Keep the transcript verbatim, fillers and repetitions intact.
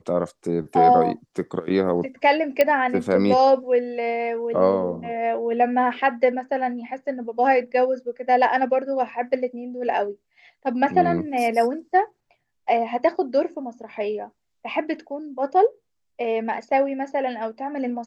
تعرف ت- تقرأي اه، تقرأيها بتتكلم كده عن وتفهميها. الطلاب وال... وال... اه. ولما حد مثلا يحس ان باباه هيتجوز وكده. لا انا برضو بحب الاتنين دول قوي. طب مثلا مم. لو انت آه، هتاخد دور في مسرحية، تحب تكون بطل آه، مأساوي مثلا، او تعمل